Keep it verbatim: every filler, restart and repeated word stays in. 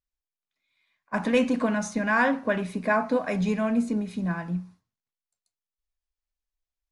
Atlético Nacional qualificato ai gironi semifinali.